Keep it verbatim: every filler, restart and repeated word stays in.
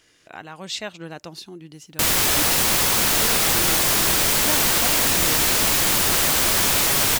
à la recherche de l'attention du décideur.